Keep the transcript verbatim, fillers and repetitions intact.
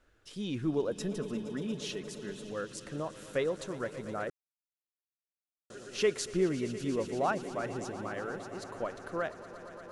He who will attentively read Shakespeare's works cannot fail to recognize Shakespearean view of life by his admirers is quite correct.